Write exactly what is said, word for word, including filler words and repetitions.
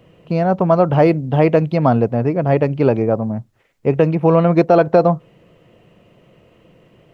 कि है ना, तो मतलब ढाई ढाई टंकी मान लेते हैं, ठीक है, ढाई टंकी लगेगा तुम्हें। एक टंकी फुल होने में कितना लगता है तो?